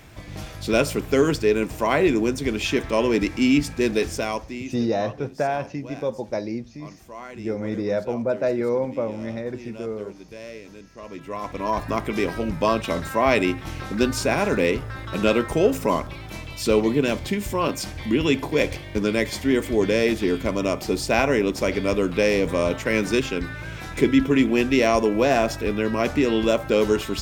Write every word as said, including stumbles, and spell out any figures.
So that's for Thursday. And then Friday, the winds are going to shift all the way to east, then to southeast. Si ya esto está así tipo apocalipsis, yo me iría para un batallón, para un ejército. And then probably dropping off. Not going to be a whole bunch on Friday. And then Saturday, another cold front. So we're going to have two fronts really quick in the next three or four days here coming up. So Saturday looks like another day of uh, transition. Could be pretty windy out of the west, and there might be a little leftovers for